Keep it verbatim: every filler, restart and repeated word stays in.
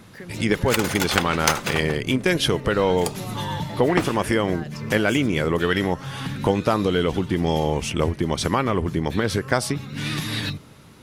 y después de un fin de semana eh, intenso, pero con una información en la línea de lo que venimos contándole los últimos, las últimas semanas, los últimos meses casi.